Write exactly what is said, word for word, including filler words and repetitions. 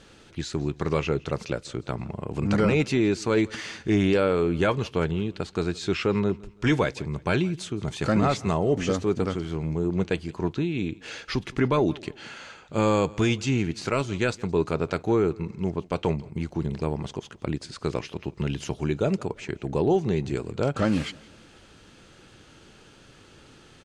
записывают, продолжают трансляцию там в интернете да. своих, и явно, что они, так сказать, совершенно плевать им на полицию, на всех Конечно. нас, на общество, да, это, да. Мы, мы такие крутые, шутки-прибаутки. По идее, ведь сразу ясно было, когда такое, ну вот потом Якунин, глава московской полиции, сказал, что тут налицо хулиганка, вообще это уголовное дело, да? Конечно.